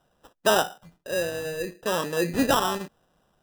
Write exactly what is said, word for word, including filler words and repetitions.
da, eh, con gigante